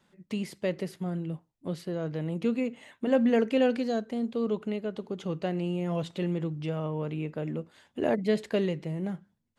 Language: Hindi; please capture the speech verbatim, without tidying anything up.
तीस पैंतीस मान लो, उससे ज़्यादा नहीं, क्योंकि मतलब लड़के लड़के जाते हैं तो रुकने का तो कुछ होता नहीं है, हॉस्टल में रुक जाओ और ये कर लो, मतलब एडजस्ट कर लेते हैं ना।